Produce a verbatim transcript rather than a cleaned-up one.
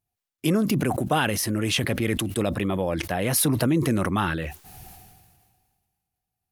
E non ti preoccupare se non riesci a capire tutto la prima volta, è assolutamente normale.